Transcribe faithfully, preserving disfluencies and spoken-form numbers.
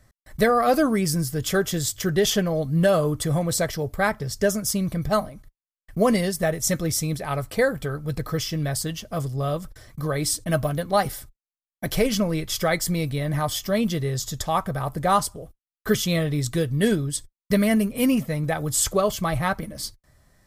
There are other reasons the church's traditional no to homosexual practice doesn't seem compelling. One is that it simply seems out of character with the Christian message of love, grace, and abundant life. Occasionally, it strikes me again how strange it is to talk about the gospel, Christianity's good news, demanding anything that would squelch my happiness.